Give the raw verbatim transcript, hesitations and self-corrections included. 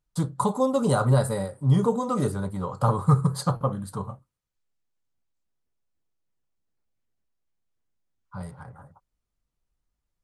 出国の時に浴びないですね。入国の時ですよね、昨日。多分シャワー浴びる人が。はいはいはい。